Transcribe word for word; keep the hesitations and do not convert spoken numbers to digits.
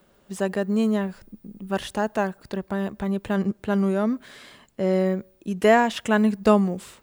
w zagadnieniach, warsztatach, które panie, panie plan, planują, idea szklanych domów.